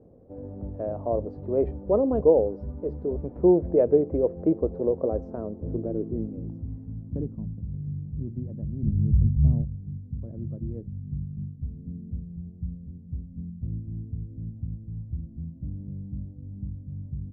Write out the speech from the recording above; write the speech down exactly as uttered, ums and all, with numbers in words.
uh, horrible situation. One of my goals is to improve the ability of people to localize sound through better hearing aids. Teleconferencing. You'll be at that meeting, you can tell where everybody is.